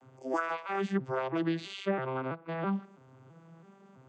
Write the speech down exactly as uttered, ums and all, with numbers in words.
Well, I should probably be settling it now.